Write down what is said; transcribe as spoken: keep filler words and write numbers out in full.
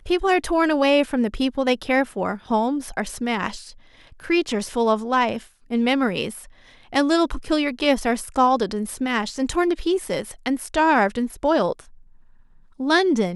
People are torn away from the people they care for. Homes are smashed. Creatures full of life and memories and little peculiar gifts are scalded and smashed and torn to pieces and starved and spoiled. London